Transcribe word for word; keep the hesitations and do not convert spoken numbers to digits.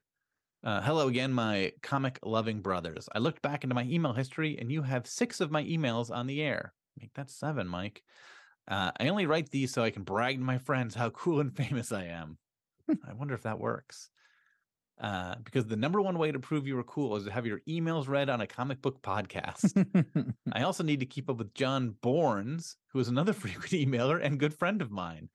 Uh, hello again, my comic-loving brothers. I looked back into my email history, and you have six of my emails on the air. Make that seven, Mike. Uh, I only write these so I can brag to my friends how cool and famous I am. I wonder if that works. Uh, because the number one way to prove you were cool is to have your emails read on a comic book podcast. I also need to keep up with John Bournes, who is another frequent emailer and good friend of mine.